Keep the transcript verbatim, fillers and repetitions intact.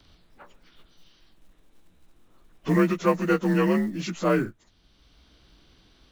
도널드 트럼프 대통령은 이십사일